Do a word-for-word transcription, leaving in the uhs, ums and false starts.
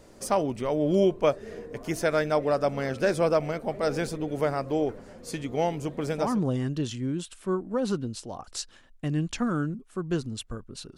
Saúde, o U P A, que será inaugurado amanhã às dez horas da manhã com a presença do governador Cid Gomes, o presidente da... Farmland is used for residence lots and in turn for business purposes.